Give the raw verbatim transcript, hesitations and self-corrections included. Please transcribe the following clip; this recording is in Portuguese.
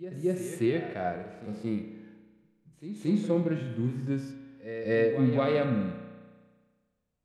ia ser, cara, assim, sem sombras de dúvidas, é, um Guaiamum.